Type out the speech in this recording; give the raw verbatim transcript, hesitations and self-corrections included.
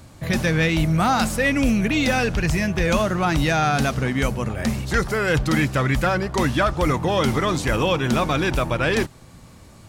L G T B I más. En Hungría, el presidente Orbán ya la prohibió por ley. Si usted es turista británico, ya colocó el bronceador en la maleta para ir.